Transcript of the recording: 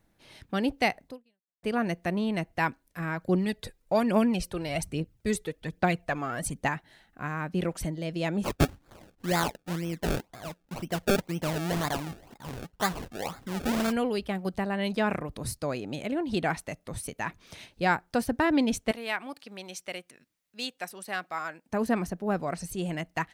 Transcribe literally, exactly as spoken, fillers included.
Mä oon itse tulkinut tilannetta niin, että ää, kun nyt on onnistuneesti pystytty taittamaan sitä ää, viruksen leviämistä ja, ja niitä, sitä tartuntojen määrän kasvua, niin on ollut ikään kuin tällainen jarrutustoimi, eli on hidastettu sitä. Ja tuossa pääministeri ja muutkin ministerit viittasi useampaan, tai useammassa puheenvuorossa siihen, että